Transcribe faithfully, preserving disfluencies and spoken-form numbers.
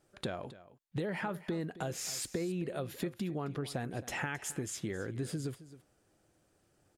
crypto. There have been a spate of fifty-one percent attacks this year. This is a